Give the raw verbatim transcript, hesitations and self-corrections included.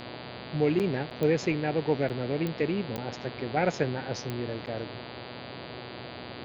Molina fue designado gobernador interino hasta que Bárcena asumiera el cargo.